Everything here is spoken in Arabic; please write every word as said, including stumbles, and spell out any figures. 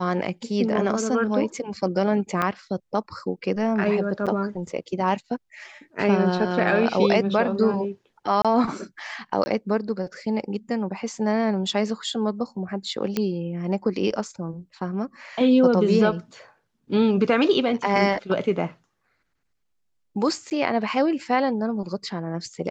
طبعا بحس اكيد انا الموضوع ده اصلا برضو. هوايتي المفضله، انت عارفه الطبخ وكده، بحب ايوه الطبخ طبعا. انت اكيد عارفه. ايوه شاطرة قوي فيه فاوقات ما شاء الله برضو عليك. اه اوقات برضو بتخنق جدا وبحس ان انا أنا مش عايزه اخش المطبخ ومحدش يقول لي هناكل ايه اصلا، فاهمه؟ ايوه فطبيعي. بالظبط. امم بتعملي ايه بقى انت في ال- آه في الوقت ده؟ بصي انا بحاول فعلا ان انا ما اضغطش على نفسي،